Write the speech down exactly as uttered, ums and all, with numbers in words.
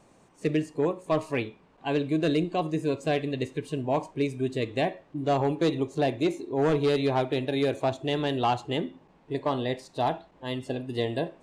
CIBIL score for free. I will give the link of this website in the description box. Please do check that. The homepage looks like this. Over here you have to enter your first name and last name. Click on let's start and select the gender.